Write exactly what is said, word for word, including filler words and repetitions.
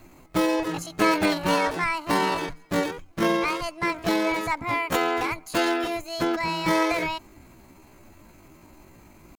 She tied my hair on my head. I had my fingers up her country music play on the radio.